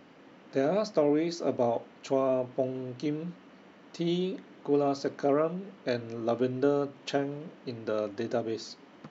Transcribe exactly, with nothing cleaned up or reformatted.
There Are stories about Chua Phung Kim T Kulasekaram and Lavender Chang in The Database